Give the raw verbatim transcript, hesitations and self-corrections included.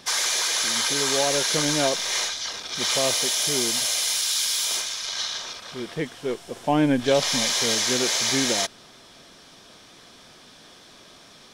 You can see the water coming up the plastic tube. So it takes a, a fine adjustment to get it to do that.